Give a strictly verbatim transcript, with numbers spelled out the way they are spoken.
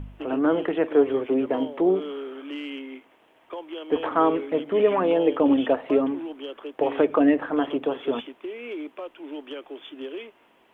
la même que j'ai fait aujourd'hui dans tous les trams et tous les moyens de communication pour faire connaître ma situation. Et pas toujours bien considérée.